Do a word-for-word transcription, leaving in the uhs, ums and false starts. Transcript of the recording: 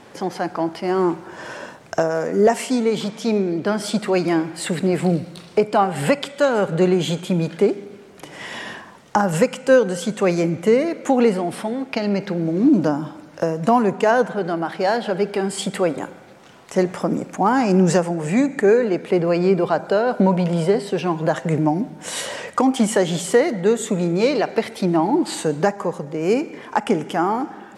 cent cinquante et un, euh, la fille légitime d'un citoyen, souvenez-vous, est un vecteur de légitimité, un vecteur de citoyenneté pour les enfants qu'elle met au monde euh, dans le cadre d'un mariage avec un citoyen. C'est le premier point, et nous avons vu que les plaidoyers d'orateurs mobilisaient ce genre d'argument quand il s'agissait de souligner la pertinence d'accorder à quelqu'un